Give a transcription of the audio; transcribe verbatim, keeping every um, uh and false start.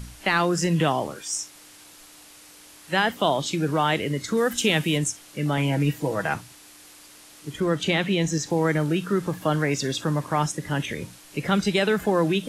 thousand dollars. That fall, she would ride in the Tour of Champions in Miami, Florida. The Tour of Champions is for an elite group of fundraisers from across the country. They come together for a week